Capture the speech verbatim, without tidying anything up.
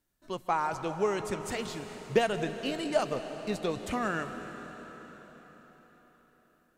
Simplifies the word temptation better than any other is the term